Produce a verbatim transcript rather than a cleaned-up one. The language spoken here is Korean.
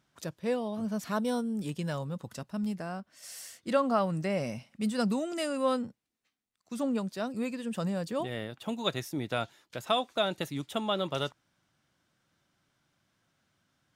복잡해요. 항상 사면 얘기 나오면 복잡합니다. 이런 가운데 민주당 노웅래 의원 구속영장 이 얘기도 좀 전해야죠. 네, 청구가 됐습니다. 그러니까 사업가한테서 육천만 원 받았